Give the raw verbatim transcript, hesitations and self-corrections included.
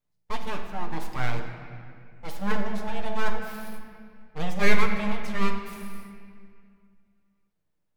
I can't throw this guy. This one who's leading us, he's not up in the tracks.